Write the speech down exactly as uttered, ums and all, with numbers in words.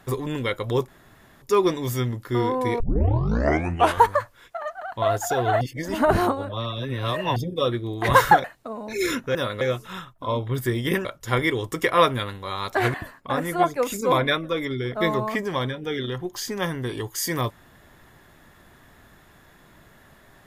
그래서 웃는 거야. 약간 멋쩍은 웃음 그 어... 되게 와 진짜 너무 희귀하고 막 아니 아무 힘도 아니고 막 어. 그냥 내가 어 벌써 얘기했 자기를 어떻게 알았냐는 거야. 자기, 아니 그 퀴즈 없어. 많이 한다길래 그러니까 어. 퀴즈 많이 한다길래 혹시나 했는데 역시나